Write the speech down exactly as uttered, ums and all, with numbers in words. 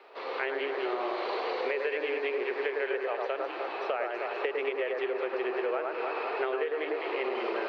and in uh, measuring using reflectorless option, so I am setting it at zero point zero zero one. Now let me in uh,